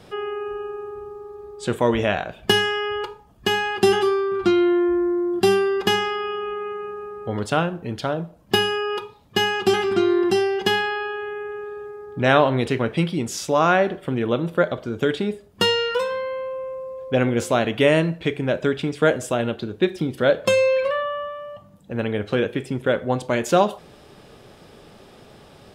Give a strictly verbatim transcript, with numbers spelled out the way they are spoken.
So far we have. One more time, in time. Now I'm going to take my pinky and slide from the eleventh fret up to the thirteenth. Then I'm going to slide again, picking that thirteenth fret and sliding up to the fifteenth fret. And then I'm going to play that fifteenth fret once by itself.